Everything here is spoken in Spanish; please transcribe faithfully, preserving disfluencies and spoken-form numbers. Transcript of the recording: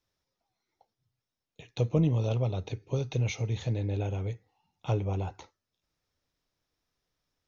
El topónimo de Albalate puede tener su origen en el árabe "al-balat".